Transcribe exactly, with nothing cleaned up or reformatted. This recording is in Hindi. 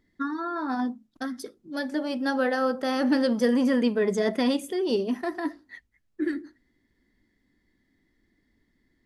हाँ। अच्छा, मतलब इतना बड़ा होता है, मतलब जल्दी जल्दी बढ़ जाता है इसलिए।